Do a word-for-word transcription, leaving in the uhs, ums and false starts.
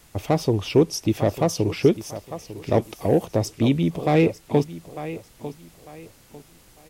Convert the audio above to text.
Verfassungsschutz, die Verfassung schützt, glaubt auch, dass Babybrei aus